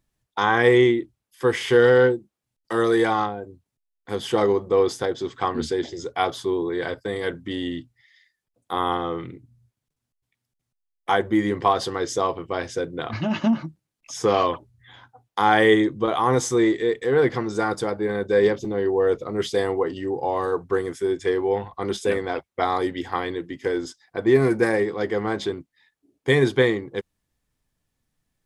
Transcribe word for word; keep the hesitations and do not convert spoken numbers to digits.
I, for sure, early on, have struggled with those types of conversations. Absolutely. I think I'd be, um, I'd be the imposter myself if I said no. So I, but honestly, it, it really comes down to, at the end of the day, you have to know your worth, understand what you are bringing to the table, understanding that value behind it, because at the end of the day, like I mentioned, pain is pain. If